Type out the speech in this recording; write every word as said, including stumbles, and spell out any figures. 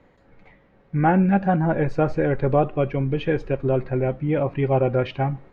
من نه تنها احساس ارتباط با جنبش استقلال‌طلبی آفریقا را داشتم